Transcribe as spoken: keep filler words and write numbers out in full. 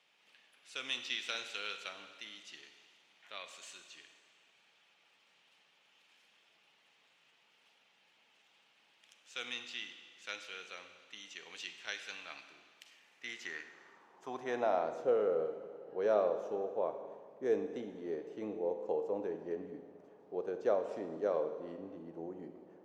申命记三十二章第一节到十四节。申命记三十二章第一节，我们一起开声朗读。第一节：诸天啊，侧耳，我要说话，愿地也听我口中的言语。我的教训要淋漓如雨，